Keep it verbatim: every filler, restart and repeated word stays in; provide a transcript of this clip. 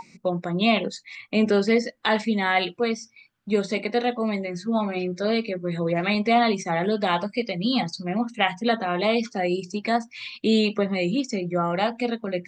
compañeros. Entonces, al final, pues yo sé que te recomendé en su momento de que pues obviamente analizaras los datos que tenías. Tú me mostraste la tabla de estadísticas y pues me dijiste, yo ahora que recolecté